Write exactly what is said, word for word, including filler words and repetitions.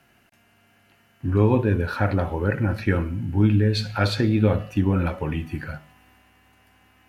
Luego de dejar la gobernación, Builes ha seguido activo en la política.